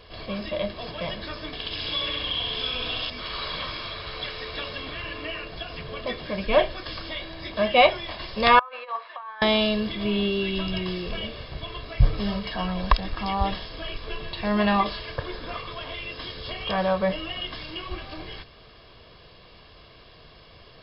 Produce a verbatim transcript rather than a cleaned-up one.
into its skin. That's pretty good. Okay, now you'll find the, don't tell me what they're called, terminals. Start over.